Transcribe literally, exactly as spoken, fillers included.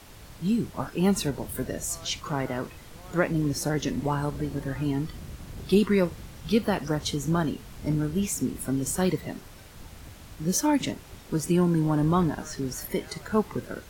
"You are answerable for this," she cried out, threatening the sergeant wildly with her hand. "Gabriel, give that wretch his money, and release me from the sight of him." The sergeant was the only one among us who was fit to cope with her,